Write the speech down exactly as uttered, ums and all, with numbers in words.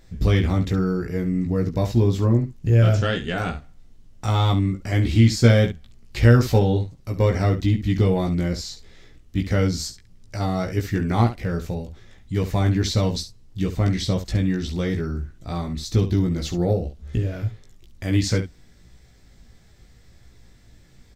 He played Hunter in Where the Buffaloes Roam. Yeah, that's right. Yeah. Um, and he said, "Careful about how deep you go on this, because uh, if you're not careful, you'll find yourselves you'll find yourself ten years later um, still doing this role." Yeah. And he said,